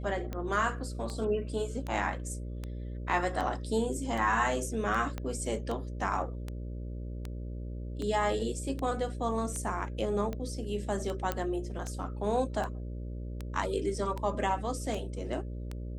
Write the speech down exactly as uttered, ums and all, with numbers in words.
por exemplo, Marcos consumiu quinze reais. Aí vai estar lá quinze reais, Marcos, setor tal. E aí, se quando eu for lançar, eu não conseguir fazer o pagamento na sua conta, aí eles vão cobrar você, entendeu?